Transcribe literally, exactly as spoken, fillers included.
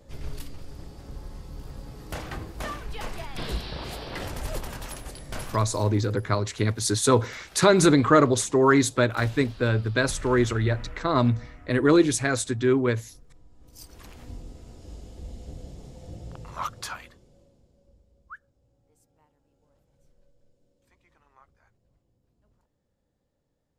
Across all these other college campuses. So tons of incredible stories, but I think the, the best stories are yet to come. And it really just has to do with Loctite.